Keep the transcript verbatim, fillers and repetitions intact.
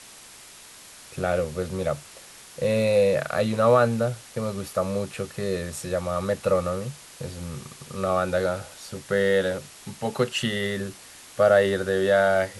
Claro, pues mira, eh, hay una banda que me gusta mucho que se llama Metronomy. Es un- una banda súper, un poco chill para ir de viaje.